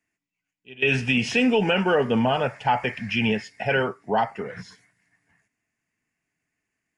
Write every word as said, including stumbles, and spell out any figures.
It is the single member of the monotypic genus Heteropterus.